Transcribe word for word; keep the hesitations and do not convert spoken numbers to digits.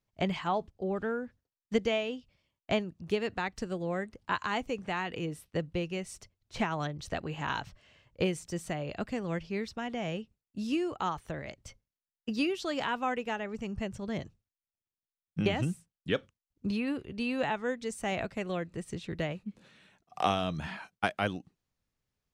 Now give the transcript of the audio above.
and help order the day and give it back to the Lord. I, I think that is the biggest challenge that we have, is to say, okay, Lord, here's my day. You author it. Usually I've already got everything penciled in. Mm-hmm. Yes? Yep. You, do you ever just say, okay, Lord, this is your day? Um, I, I,